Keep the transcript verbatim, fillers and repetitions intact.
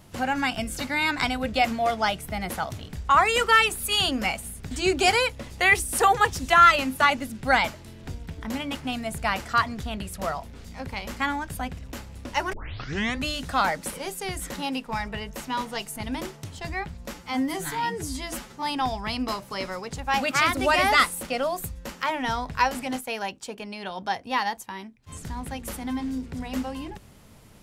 put on my Instagram and it would get more likes than a selfie. Are you guys seeing this? Do you get it? There's so much dye inside this bread. I'm gonna nickname this guy Cotton Candy Swirl. Okay. Kinda looks like I want candy carbs. This is candy corn, but it smells like cinnamon sugar. And this nice. one's just plain old rainbow flavor, which if I which had is, to what guess, is that, Skittles? I don't know. I was gonna say like chicken noodle, but yeah, that's fine. It smells like cinnamon rainbow unicorn.